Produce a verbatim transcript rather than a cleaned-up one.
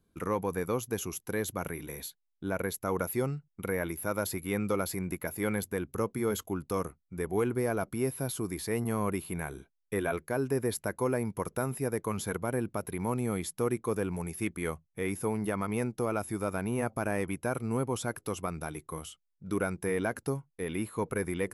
robo de dos de sus tres barriles. La restauración, realizada siguiendo las indicaciones del propio escultor, devuelve a la pieza su diseño original. El alcalde destacó la importancia de conservar el patrimonio histórico del municipio e hizo un llamamiento a la ciudadanía para evitar nuevos actos vandálicos. Durante el acto, el hijo predilecto